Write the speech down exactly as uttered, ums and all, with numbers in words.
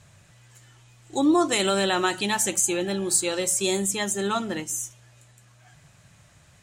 Un modelo de la máquina se exhibe en el Museo de Ciencias de Londres.